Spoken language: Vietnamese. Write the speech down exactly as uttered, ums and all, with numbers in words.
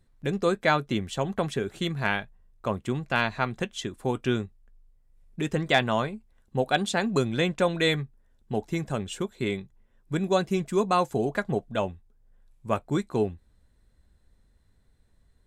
Đấng tối cao tìm sống trong sự khiêm hạ, còn chúng ta ham thích sự phô trương. Đức Thánh Cha nói, một ánh sáng bừng lên trong đêm, một thiên thần xuất hiện, vinh quang Thiên Chúa bao phủ các mục đồng. Và cuối cùng,